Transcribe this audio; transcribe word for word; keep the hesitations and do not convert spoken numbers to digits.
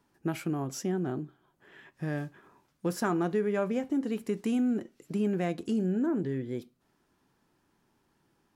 nationalscenen. Eh, och Sanna, du, jag vet inte riktigt din, din väg innan du gick